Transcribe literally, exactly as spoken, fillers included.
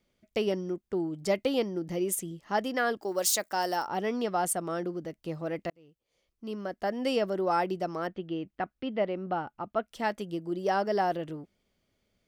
ಬಟ್ಟೆಯನ್ನುಟ್ಟು ಜಟೆಯನ್ನು ಧರಿಸಿ ಹದಿನಾಲ್ಕು ವರ್ಷಕಾಲ ಅರಣ್ಯವಾಸ ಮಾಡುವುದಕ್ಕೆ ಹೊರಟರೆ ನಿಮ್ಮ ತಂದೆಯವರು ಆಡಿದ ಮಾತಿಗೆ ತಪ್ಪಿದರೆಂಬ ಅಪಖ್ಯಾತಿಗೆ ಗುರಿಯಾಗಲಾರರು